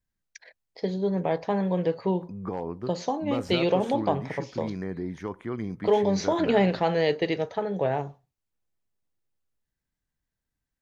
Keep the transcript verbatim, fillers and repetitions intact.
제주도는 말 타는 건데 그 나 Gold, 수학여행 때 이후로 basato 한 번도 sulle 안 타봤어. discipline dei Giochi 그런 Olimpici 건 수학여행 invernali. 가는 애들이나 타는 거야.